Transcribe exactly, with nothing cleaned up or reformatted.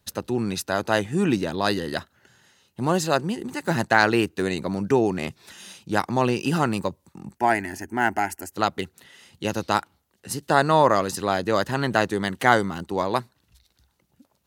tunnistaa jotain hyljälajeja. Ja mä olin sellainen, että mitäköhän tää liittyy niinku mun duuniin. Ja mä olin ihan niinku paineessa, että mä en päästä tästä läpi. Ja tota, sitten tää Noora oli sellainen, että joo, että hänen täytyy mennä käymään tuolla.